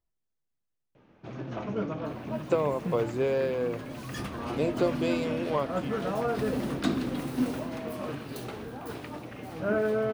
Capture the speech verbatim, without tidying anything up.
Então, rapaz, é... Tem também um aqui.